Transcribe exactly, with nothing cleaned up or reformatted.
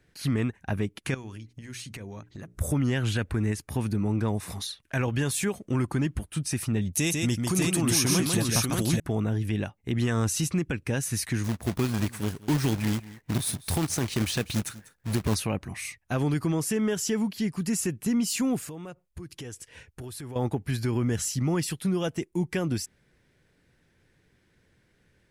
qui mène avec Kaori Yoshikawa, la première japonaise prof de manga en France. Alors bien sûr, on le connaît pour toutes ses finalités, mais, mais connaît-on le chemin qu'il a parcouru pour en arriver là? Eh bien, si ce n'est pas le cas, c'est ce que je vous propose de découvrir aujourd'hui dans ce trente-cinquième chapitre de Pain sur la planche. Avant de commencer, merci à vous qui écoutez cette émission au format podcast. Pour recevoir encore plus de remerciements et surtout ne ratez aucun de ces